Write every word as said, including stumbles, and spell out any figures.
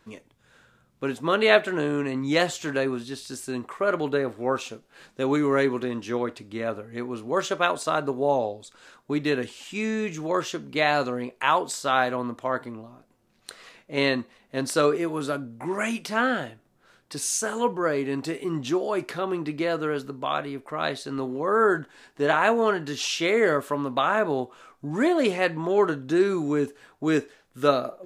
it. But it's Monday afternoon, and yesterday was just this incredible day of worship that we were able to enjoy together. It was worship outside the walls. We did a huge worship gathering outside on the parking lot. And, and so it was a great time to celebrate and to enjoy coming together as the body of Christ. And the word that I wanted to share from the Bible really had more to do with, with the